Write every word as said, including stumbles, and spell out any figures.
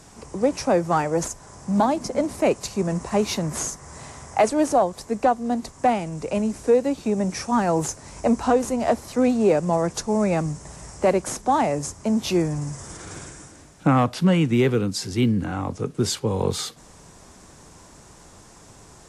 retrovirus might infect human patients. As a result, the government banned any further human trials, imposing a three-year moratorium that expires in June. Now, to me, the evidence is in now that this was